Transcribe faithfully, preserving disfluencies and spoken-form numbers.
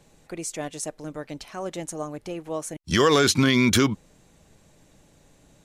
Equity strategist at Bloomberg Intelligence, along with Dave Wilson. You're listening to